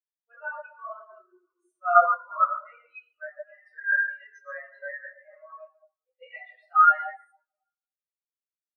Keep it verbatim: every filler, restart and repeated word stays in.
What about people who smoke or maybe residents or students who are in their family? If they exercise,